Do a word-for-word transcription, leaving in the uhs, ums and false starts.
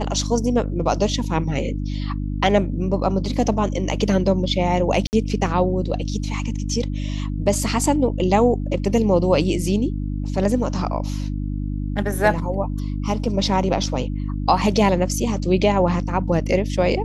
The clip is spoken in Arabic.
الاشخاص دي ما ما بقدرش افهمها يعني. انا ببقى مدركه طبعا ان اكيد عندهم مشاعر، واكيد في تعود، واكيد في حاجات كتير، بس حاسه انه لو ابتدى الموضوع يأذيني فلازم وقتها اقف. اللي بالظبط. هو هركب مشاعري بقى شويه، اه هاجي على نفسي، هتوجع وهتعب وهتقرف شويه،